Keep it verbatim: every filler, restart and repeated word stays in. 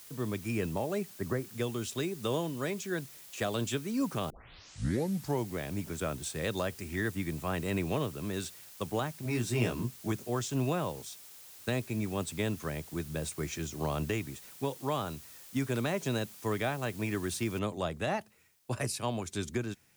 McGee and Molly, The Great Gildersleeve, The Lone Ranger, and Challenge of the Yukon. One program, he goes on to say, I'd like to hear if you can find any one of them, is The Black Museum with Orson Welles. Thanking you once again, Frank, with best wishes, Ron Davies. Well, Ron, you can imagine that for a guy like me to receive a note like that, why, it's almost as good as